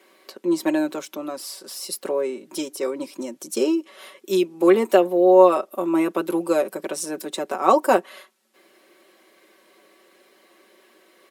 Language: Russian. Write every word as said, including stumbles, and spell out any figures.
несмотря на то, что у нас с сестрой дети, у них нет детей. И более того, моя подруга как раз из этого чата Алка